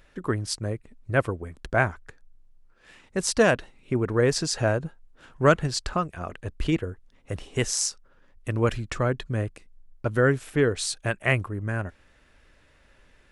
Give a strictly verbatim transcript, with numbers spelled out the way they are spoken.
The green snake never winked back. Instead, he would raise his head, run his tongue out at Peter, and hiss in what he tried to make a very fierce and angry manner.